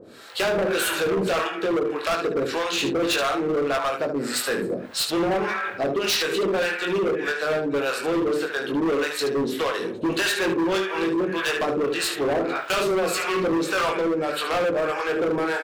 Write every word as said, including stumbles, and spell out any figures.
Chiar dacă suferința punctelor purtate pe front și trecerea anilor le-a marcat existența. Spuneam atunci că fiecare întâlnire cu veteranii de război este pentru mine o lecție de istorie. Sunteți pentru noi un exemplu de patriotism curat. Vreau să vă asigur că Ministerul Apărării Naționale va rămâne permanent